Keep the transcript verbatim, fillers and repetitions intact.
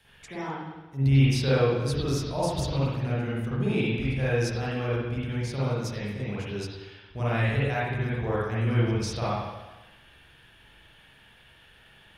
Yeah. Indeed. So this was also somewhat of a conundrum for me because I knew I would be doing somewhat of the same thing, which is when I hit academic work, I knew I wouldn't stop.